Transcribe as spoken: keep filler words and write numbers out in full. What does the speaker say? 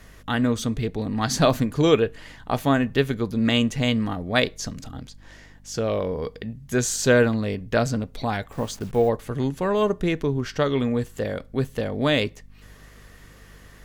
I know some people, and myself included, I find it difficult to maintain my weight sometimes. So this certainly doesn't apply across the board for for a lot of people who are struggling with their with their weight.